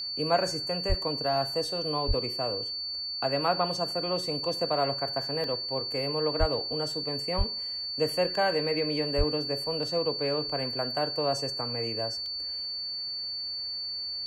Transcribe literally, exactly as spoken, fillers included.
y más resistentes contra accesos no autorizados. Además, vamos a hacerlo sin coste para los cartageneros, porque hemos logrado una subvención de cerca de medio millón de euros de fondos europeos para implantar todas estas medidas.